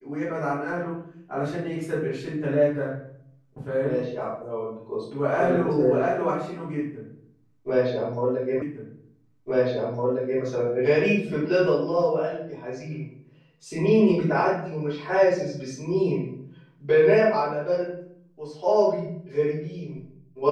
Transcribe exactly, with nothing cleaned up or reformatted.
ويبعد عن اهله علشان يكسب قرشين ثلاثة، فاهم؟ ماشي يا عم، انا اقول لك اصبر. واهله كلمة. واهله وحشينه جدا ماشي يا عم اقول لك ايه. جدا. ماشي يا عم اقول لك ايه مثلا. غريب في بلاد الله وقلبي حزين، سنيني بتعدي ومش حاسس بسنين، بنام على برد وصحابي غريبين،